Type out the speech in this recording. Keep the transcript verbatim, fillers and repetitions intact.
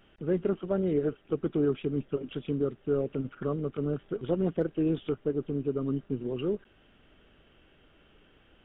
Zainteresowanie jest, dopytują się miejscowi przedsiębiorcy o ten schron, natomiast żadnej oferty jeszcze z tego, co mi wiadomo, nikt nie złożył.